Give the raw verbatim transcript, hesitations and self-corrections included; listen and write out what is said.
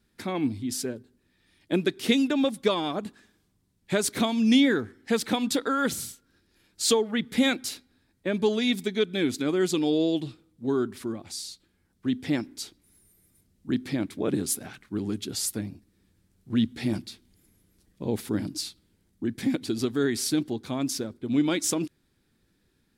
Come, he said, and the kingdom of God has come near, has come to earth. So repent and believe the good news. Now, there's an old word for us. Repent. Repent. What is that religious thing? Repent. Oh, friends, repent is a very simple concept, and we might sometimes